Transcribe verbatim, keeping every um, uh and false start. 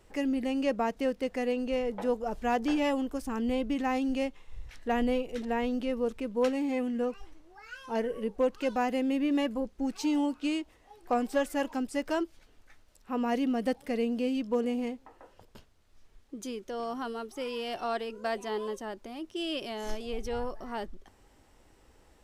कर मिलेंगे, बातें होते करेंगे, जो अपराधी है उनको सामने भी लाएंगे लाने लाएंगे बोल के बोले हैं उन लोग। और रिपोर्ट के बारे में भी मैं पूछी हूँ कि काउंसलर सर कम से कम हमारी मदद करेंगे ही बोले हैं। जी, तो हम आपसे ये और एक बात जानना चाहते हैं कि ये जो